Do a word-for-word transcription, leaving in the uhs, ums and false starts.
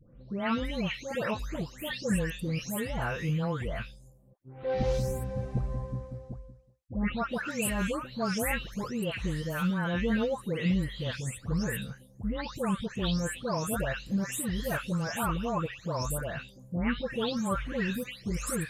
Jag animerade och fortsatte nu sin karriär i Norge. En passagerarbuss har vänt på E fyra nära Jönåker i Nyköpings kommun. fjorton personer skadades med fyra som är allvarligt skadade. En person har flugits till sjukhus